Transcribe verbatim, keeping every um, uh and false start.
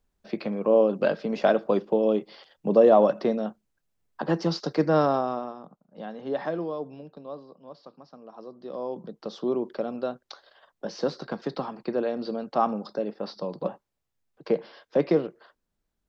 في كاميرات بقى، في مش عارف واي فاي، مضيع وقتنا، حاجات يا اسطى كده. يعني هي حلوه وممكن نوث- نوثق مثلا اللحظات دي اه بالتصوير والكلام ده. بس يا اسطى كان في طعم كده الايام زمان، طعم مختلف يا اسطى والله. فاكر فاكر